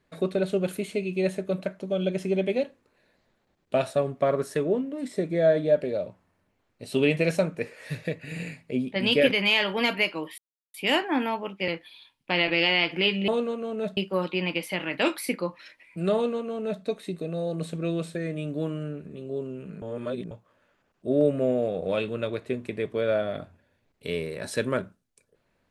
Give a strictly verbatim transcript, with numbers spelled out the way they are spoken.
justo la superficie que quiere hacer contacto con la que se quiere pegar. Pasa un par de segundos y se queda ya pegado. Es súper interesante. y, ¿Tenéis y que tener alguna precaución o no? Porque para pegar acrílico no, no, no, no es... tiene que ser retóxico. No, no, no, no es tóxico. No, no se produce ningún, ningún no, humo o alguna cuestión que te pueda eh, hacer mal.